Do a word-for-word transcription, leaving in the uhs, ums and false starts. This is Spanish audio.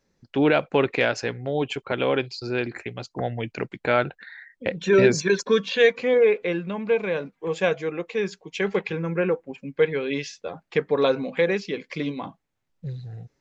altura porque hace mucho calor, entonces el clima es como muy tropical. Eh, Yo, Es, yo escuché que el nombre real, o sea, yo lo que escuché fue que el nombre lo puso un periodista, que por las mujeres y el clima. Ujú.